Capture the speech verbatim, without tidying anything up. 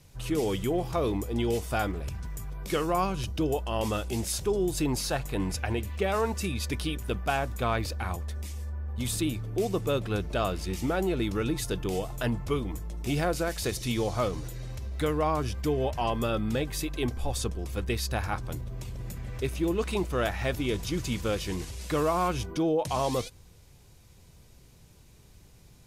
Secure your home and your family. Garage Door Armor installs in seconds, and it guarantees to keep the bad guys out. You see, all the burglar does is manually release the door and boom, he has access to your home. Garage Door Armor makes it impossible for this to happen. If you're looking for a heavier duty version, Garage Door Armor